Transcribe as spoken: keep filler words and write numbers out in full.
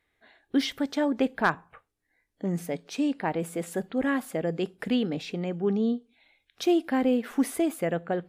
își făceau de cap, însă cei care se săturaseră de crime și nebunii, cei care fuseseră călcați